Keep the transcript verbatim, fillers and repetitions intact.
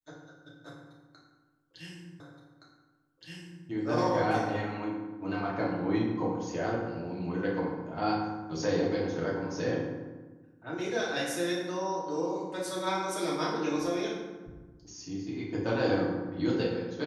Y viste que No, acá que es muy, una marca muy comercial, muy, muy recomendada. No sé, allá en Venezuela, ¿cómo sea? ah, mira, ahí se ven dos, dos personas dándose la mano, yo no sabía. Sí, sí, ¿qué tal? eh, ¿Ellos de Venezuela?